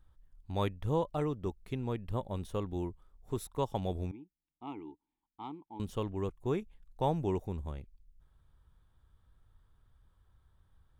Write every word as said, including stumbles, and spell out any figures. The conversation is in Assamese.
মধ্য আৰু দক্ষিণ মধ্য অঞ্চলবোৰ শুষ্ক সমভূমি, আৰু আন অঞ্চলবোৰতকৈ কম বৰষুণ হয়।